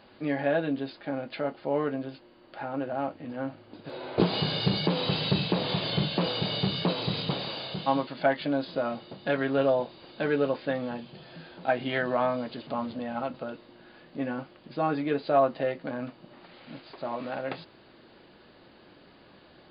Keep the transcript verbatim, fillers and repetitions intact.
in your head and just kind of truck forward and just pound it out, you know. I'm a perfectionist, so every little every little thing I I hear wrong, it just bums me out. But you know, as long as you get a solid take, man, that's all that matters.